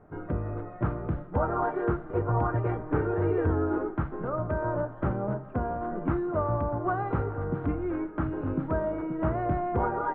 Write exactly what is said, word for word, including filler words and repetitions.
What do I do if I want to get through to you? No matter how I try, you always keep me waiting. What do I